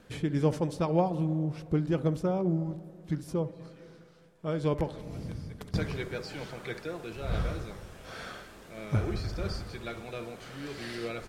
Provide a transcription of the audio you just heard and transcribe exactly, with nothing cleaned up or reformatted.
Chez les enfants de Star Wars, ou je peux le dire comme ça, ou tu le sens? Ah, ils ont apporté. C'est comme ça que je l'ai perçu en tant que lecteur, déjà, à la base. Euh, oui, c'est ça, c'était de la grande aventure, du, à la fois